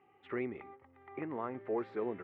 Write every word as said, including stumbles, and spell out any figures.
Streaming, inline four-cylinder